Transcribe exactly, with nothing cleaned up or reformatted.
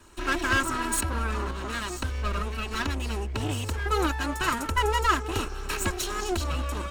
Pataas ang score ang labanan, pero kailangan nilang ipilit mga kantang panglalaki. Sa challenge na ito,